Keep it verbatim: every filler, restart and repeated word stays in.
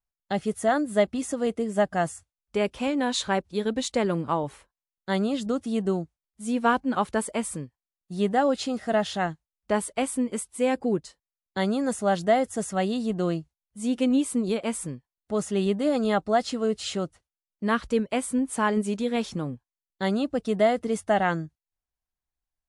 Официант записывает их заказ. Der Kellner schreibt ihre Bestellung auf. Они ждут еду. Sie warten auf das Essen. Еда очень хороша. Das Essen ist sehr gut. Они наслаждаются своей едой. Sie genießen ihr Essen. После еды они оплачивают счет. Nach dem Essen zahlen sie die Rechnung. Они покидают ресторан.